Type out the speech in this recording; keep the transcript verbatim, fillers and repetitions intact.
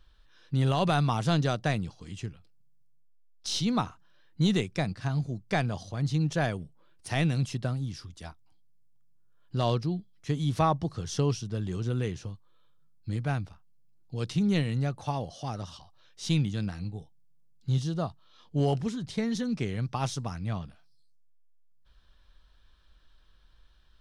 你老板马上就要带你回去了，起码你得干看护，干到还清债务，才能去当艺术家。老朱却一发不可收拾地流着泪说，没办法，我听见人家夸我画得好，心里就难过。你知道，我不是天生给人把屎把尿的。